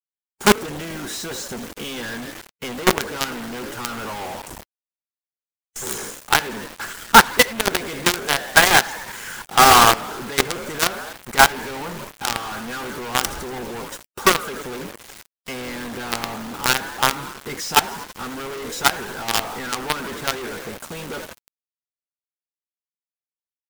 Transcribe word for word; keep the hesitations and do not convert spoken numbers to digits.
put the new system in, and they were done in no time at all. I didn't, I didn't know they could do it that fast. Uh, they hooked it up, got it going. Uh, now the garage door works perfectly, and um, I, I'm excited. I'm really excited, uh, and I wanted to tell you that they cleaned up